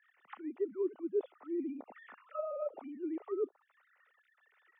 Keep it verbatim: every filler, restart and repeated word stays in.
We can go to the street. Oh, really?